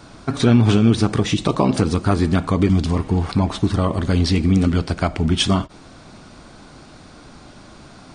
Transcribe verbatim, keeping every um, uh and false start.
na które możemy już zaprosić to koncert z okazji Dnia Kobiet w Dworku w Moksku, który organizuje Gminna Biblioteka Publiczna.